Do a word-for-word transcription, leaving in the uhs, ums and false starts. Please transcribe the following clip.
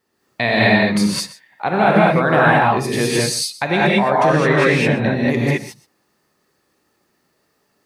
And I don't know, I think burnout is just, I think our generation, it, it,